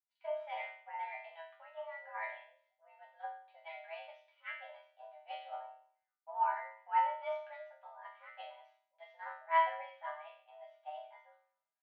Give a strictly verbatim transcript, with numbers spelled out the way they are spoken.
Consider whether in appointing our guardians we would look to their greatest happiness individually, or whether this principle of happiness does not rather reside in the state as a